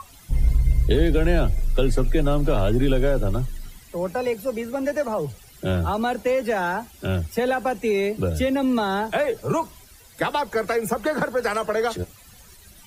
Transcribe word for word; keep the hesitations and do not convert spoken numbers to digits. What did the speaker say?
ए गणिया, कल सबके नाम का हाजिरी लगाया था ना? टोटल एक सौ बीस बंदे थे भाऊ। अमर तेजा, छेलापति, चिन्नम्मा। रुक, क्या बात करता है? इन सबके घर पे जाना पड़ेगा?